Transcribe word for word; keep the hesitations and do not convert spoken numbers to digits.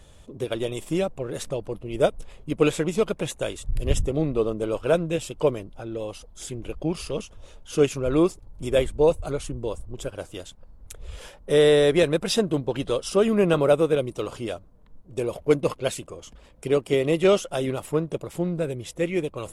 de Galianicía por esta oportunidad y por el servicio que prestáis en este mundo donde los grandes se comen a los sin recursos. Sois una luz y dais voz a los sin voz. Muchas gracias. Eh, bien, me presento un poquito. Soy un enamorado de la mitología, de los cuentos clásicos. Creo que en ellos hay una fuente profunda de misterio y de conocimiento.